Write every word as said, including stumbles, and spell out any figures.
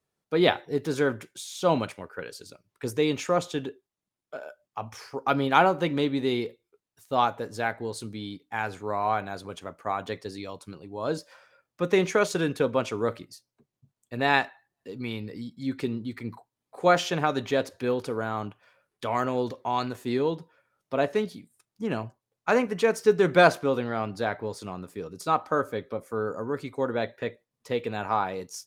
But yeah, it deserved so much more criticism because they entrusted. Uh, a pr- I mean, I don't think maybe they thought that Zach Wilson be as raw and as much of a project as he ultimately was, but they entrusted into a bunch of rookies. And that, I mean, you can you can question how the Jets built around Darnold on the field, but I think you you know. I think the Jets did their best building around Zach Wilson on the field. It's not perfect, but for a rookie quarterback pick taken that high, it's